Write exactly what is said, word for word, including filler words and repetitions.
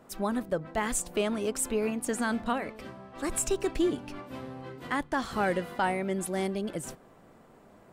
It's one of the best family experiences on Park. Let's take a peek. At the heart of Fireman's Landing is